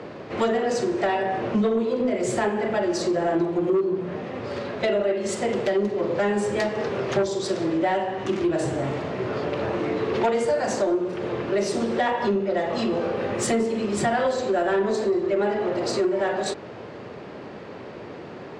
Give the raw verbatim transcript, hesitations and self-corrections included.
puede resultar no muy interesante para el ciudadano común, pero reviste vital importancia por su seguridad y privacidad. Por esa razón, resulta imperativo sensibilizar a los ciudadanos en el tema de protección de datos